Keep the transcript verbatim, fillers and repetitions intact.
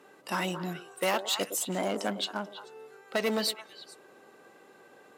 deine wertschätzende Elternschaft, bei dem es